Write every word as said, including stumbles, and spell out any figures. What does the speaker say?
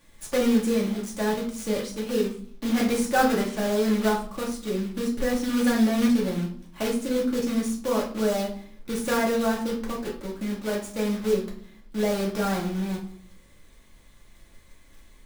Spaniards Inn had started to search the heath, and had discovered a fellow in rough costume, whose person was unknown to them, hastily quitting the spot where, beside a rifled pocket-book and a blood-stained whip, lay a dying man.